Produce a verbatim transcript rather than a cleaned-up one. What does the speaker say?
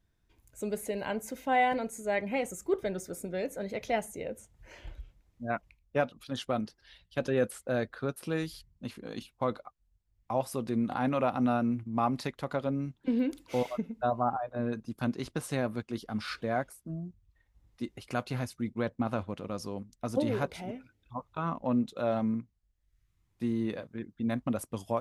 so ein bisschen anzufeiern und zu sagen, hey, es ist gut, wenn du es wissen willst und ich erkläre es dir jetzt. Ja, ja, finde ich spannend. Ich hatte jetzt äh, kürzlich, ich, ich folge auch so den ein oder anderen Mom-TikTokerinnen mhm. und da war eine, die fand ich bisher wirklich am stärksten. Die, ich glaube, die heißt Regret Motherhood oder so. Also die oh, hat okay. eine Tochter und ähm, die, wie, wie nennt man das, Bereu